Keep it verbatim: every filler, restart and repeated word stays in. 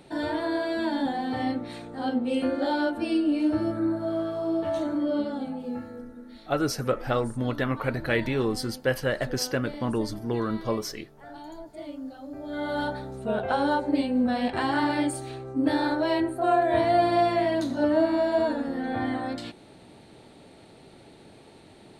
I'll be loving you, loving you. Others have upheld more democratic ideals as better epistemic models of law and policy. For opening my eyes now and forever.